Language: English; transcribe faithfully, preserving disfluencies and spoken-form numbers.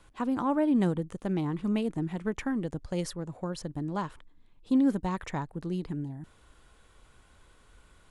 Having already noted that the man who made them had returned to the place where the horse had been left, he knew the backtrack would lead him there.